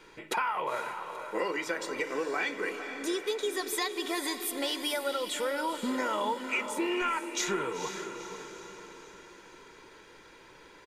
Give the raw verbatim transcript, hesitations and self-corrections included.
Power! Whoa, he's actually getting a little angry. Do you think he's upset because it's maybe a little true? No, it's not true.